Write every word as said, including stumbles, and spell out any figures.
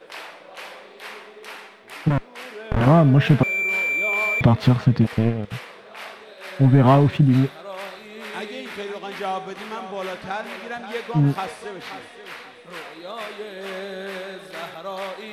Ah, moi je sais pas. Partir cet été. Euh... On verra au feeling. Mm.